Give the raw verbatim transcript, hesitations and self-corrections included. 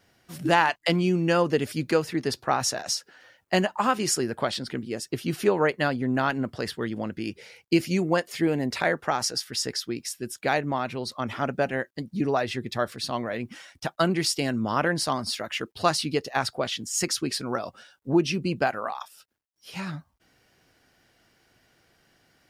that, and you know that if you go through this process, and obviously the question is going to be yes, if you feel right now you're not in a place where you want to be, if you went through an entire process for six weeks that's guided modules on how to better utilize your guitar for songwriting to understand modern song structure, plus you get to ask questions six weeks in a row, would you be better off? Yeah.